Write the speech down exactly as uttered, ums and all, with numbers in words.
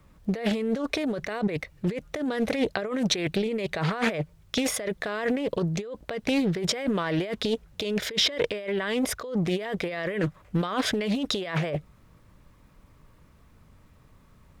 The Hindu के मुताबिक वित्त मंत्री अरुण जेटली ने कहा है कि सरकार ने उद्योगपति विजय माल्या की किंगफिशर एयरलाइंस को दिया गया ऋण माफ नहीं किया है।